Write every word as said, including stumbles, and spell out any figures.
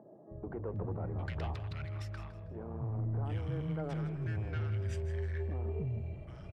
受け取ったことありますか？いやー残念ながらですね、